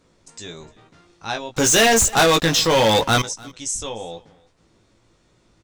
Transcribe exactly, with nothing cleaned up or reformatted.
do. I will possess, I will control, I'm a spooky soul.